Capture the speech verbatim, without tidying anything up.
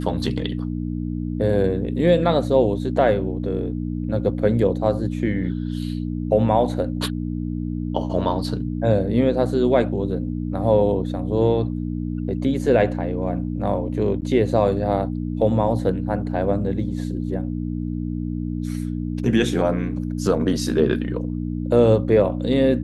风景而已吧。呃，因为那个时候我是带我的那个朋友，他是去红毛城，哦，红毛城。呃，因为他是外国人，然后想说，诶第一次来台湾，那我就介绍一下红毛城和台湾的历史，这样。你比较喜欢这种历史类的旅游吗？呃，不要，因为